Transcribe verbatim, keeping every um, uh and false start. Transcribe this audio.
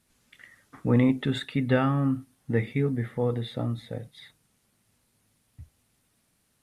We need to ski down the hill before the sun sets.